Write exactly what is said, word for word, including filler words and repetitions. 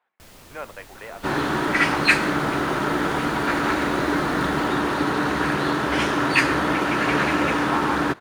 Ligner en regulær.